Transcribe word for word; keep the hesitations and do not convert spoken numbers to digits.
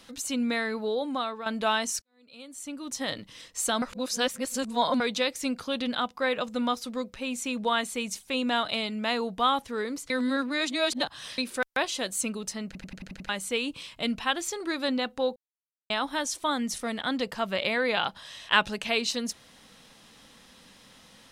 groups in Merriwall, Murrurundi, Scone and Singleton. Some projects include an upgrade of the Muswellbrook P C Y C's female and male bathrooms, refresh at Singleton P I C, and Patterson River Netball now has funds for an undercover area. Applications